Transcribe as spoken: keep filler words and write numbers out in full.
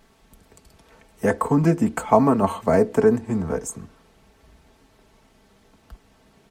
Erkunde die Kammer nach weiteren Hinweisen.